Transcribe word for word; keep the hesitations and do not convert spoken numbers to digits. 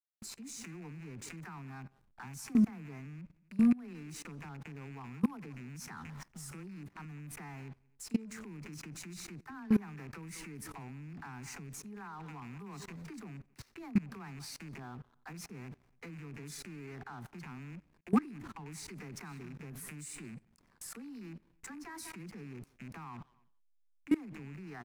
其实我们也知道呢，啊，现代人因为受到这个网络的影响，所以他们在接触这些知识，大量的都是从啊手机啦、网络这种片段式的，而且呃有的是啊非常无厘头式的这样的一个资讯。所以专家学者也提到，阅读率啊